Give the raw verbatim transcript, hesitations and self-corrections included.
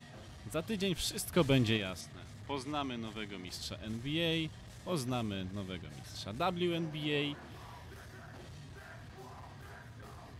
Za tydzień wszystko będzie jasne. Poznamy nowego mistrza N B A, poznamy nowego mistrza W N B A.